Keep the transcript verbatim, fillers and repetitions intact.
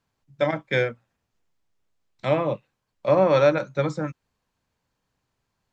انت معاك. اه اه لا لا، انت مثلا